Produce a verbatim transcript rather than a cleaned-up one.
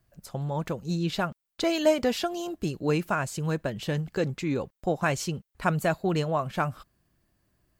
从某种意义上，这一类的声音比违法行为本身更具有破坏性，他们在互联网上